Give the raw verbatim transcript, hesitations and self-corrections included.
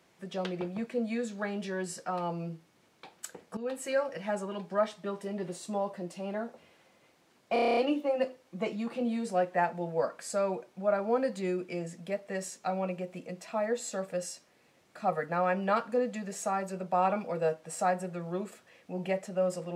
the gel medium. You can use Ranger's um, Glue and Seal. It has a little brush built into the small container. Anything that, that you can use like that will work. So what I want to do is get this, I want to get the entire surface covered. Now I'm not going to do the sides or the bottom or the, the sides of the roof. We'll get to those a little